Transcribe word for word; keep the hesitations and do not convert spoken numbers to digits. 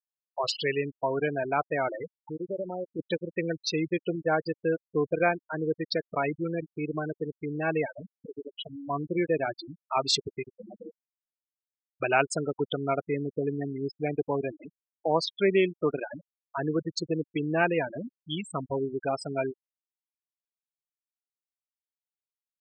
Australian പൗരനല്ലാത്തയാളെ ഗുരുതരമായ കുറ്റകൃത്യങ്ങൾ ചെയ്തിട്ടും രാജ്യത്ത് തുടരാൻ അനുവദിച്ച ട്രൈബ്യൂണൽ തീരുമാനത്തിന് പിന്നാലെയാണ് പ്രതിപക്ഷം മന്ത്രിയുടെ രാജി ആവശ്യപ്പെട്ടിരിക്കുന്നത്. ബലാത്സംഗ കുറ്റം നടത്തിയെന്ന് തെളിഞ്ഞ ന്യൂസിലാൻഡ് പൗരനെ ഓസ്ട്രേലിയയിൽ തുടരാൻ അനുവദിച്ചതിന് പിന്നാലെയാണ് ഈ സംഭവ വികാസങ്ങൾ.